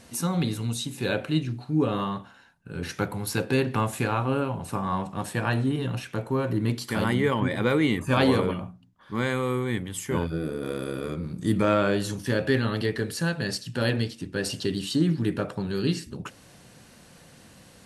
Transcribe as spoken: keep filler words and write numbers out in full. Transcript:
dessin, mais ils ont aussi fait appeler du coup un, euh, je sais pas comment ça s'appelle, pas un ferrareur, enfin un, un ferrailler, hein, je sais pas quoi, les mecs qui Faire travaillent ailleurs, ouais. beaucoup. Ah bah oui, pour... Ferrailleur, euh, voilà. Ouais, ouais, ouais, bien sûr. Euh, et bah ils ont fait appel à un gars comme ça, mais à ce qui paraît le mec était pas assez qualifié, il voulait pas prendre le risque, donc